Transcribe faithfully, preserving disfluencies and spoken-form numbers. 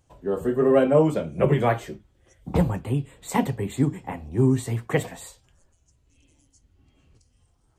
You're a freak with a red nose and nobody likes you. Then one day, Santa picks you and you save Christmas.